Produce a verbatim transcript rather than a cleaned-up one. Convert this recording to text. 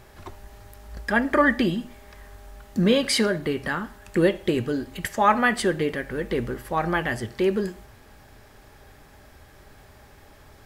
Control T makes your data to a table. It formats your data to a table. Format as a table.